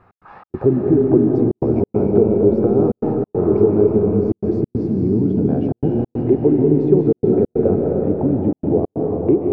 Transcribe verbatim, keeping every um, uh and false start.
Chroniqueuse politique pour le journal Tom Costard, pour le journal télévisé de C C News, de National, et pour les émissions de Sugata, les coulisses du pouvoir, et